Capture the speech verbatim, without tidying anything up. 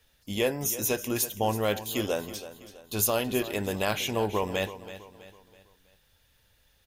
Jens Zettlust Monrad Kielland designed it in the National Roman